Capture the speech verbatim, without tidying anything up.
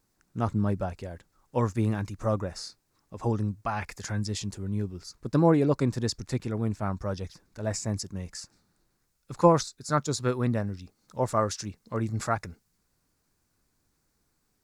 not in my backyard, or of being anti-progress, of holding back the transition to renewables. But the more you look into this particular wind farm project, the less sense it makes. Of course, it's not just about wind energy, or forestry, or even fracking.